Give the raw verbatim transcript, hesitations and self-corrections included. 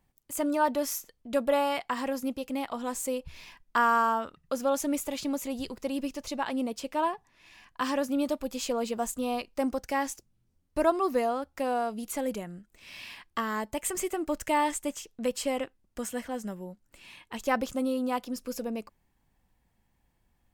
jsem měla dost dobré a hrozně pěkné ohlasy a ozvalo se mi strašně moc lidí, u kterých bych to třeba ani nečekala a hrozně mě to potěšilo, že vlastně ten podcast promluvil k více lidem. A tak jsem si ten podcast teď večer poslechla znovu a chtěla bych na něj nějakým způsobem jako